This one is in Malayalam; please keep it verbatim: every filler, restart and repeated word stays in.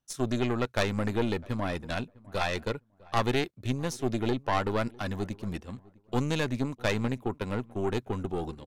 ശ്രുതികളുള്ള കൈമണികൾ ലഭ്യമായതിനാൽ ഗായകർ അവരെ ഭിന്ന ശ്രുതികളിൽ പാടുവാൻ അനുവദിക്കും വിധം ഒന്നിലധികം കൈമണിക്കൂട്ടങ്ങൾ കൂടെ കൊണ്ടുപോകുന്നു.